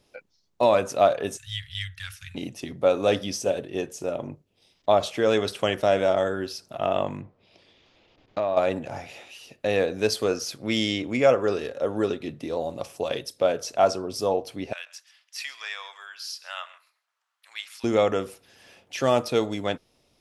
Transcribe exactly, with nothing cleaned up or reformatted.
Oh, it's uh, it's you you definitely need to. But like you said, it's um Australia was twenty-five hours. Um uh, I, I uh, this was we we got a really a really good deal on the flights, but as a result, we had two layovers. Um we flew out of Toronto. We went